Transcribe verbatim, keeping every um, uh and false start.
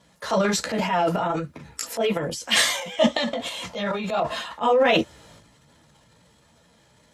colors could have um, flavors. There we go. All right.